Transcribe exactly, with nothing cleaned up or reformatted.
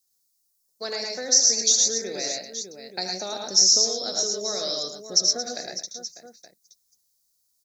When I first reached through to it, I thought the soul of the world was perfect.